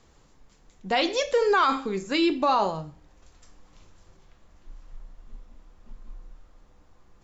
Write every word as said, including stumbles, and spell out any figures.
Да иди ты нахуй, заебала.